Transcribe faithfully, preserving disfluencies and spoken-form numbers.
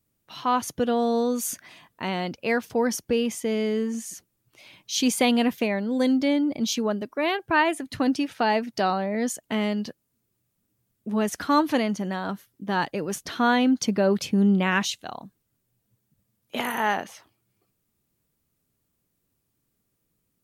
hospitals and Air Force bases. She sang at a fair in Linden, and she won the grand prize of twenty-five dollars and was confident enough that it was time to go to Nashville. Yes.